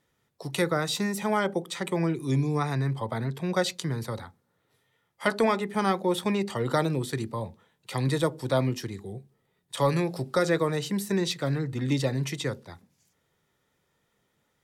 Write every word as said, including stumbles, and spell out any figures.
국회가 신생활복 착용을 의무화하는 법안을 통과시키면서다. 활동하기 편하고 손이 덜 가는 옷을 입어 경제적 부담을 줄이고 전후 국가 재건에 힘쓰는 시간을 늘리자는 취지였다.